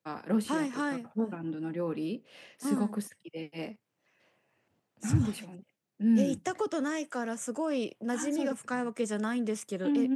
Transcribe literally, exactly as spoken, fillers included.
あ、ロシアとかはいはい。ポーランドの料理、すごくうん。好きで。なそうなんでんでしょうね。うえ、行っん。たことないから、すごい馴あ、染みがそうですか。深いわけじゃないんですけど、えうんうん。